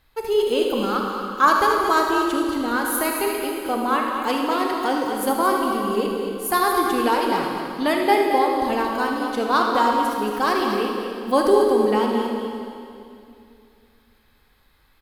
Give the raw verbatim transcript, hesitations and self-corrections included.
થી એકમાં આતંકવાદી જૂથના સેકન્ડ ઇન કમાન્ડ અયમાન અલ ઝવાહિરીએ સાત જુલાઈના લંડન બોમ્બ ધડાકાની જવાબદારી સ્વીકારીને વધુ હુમલાની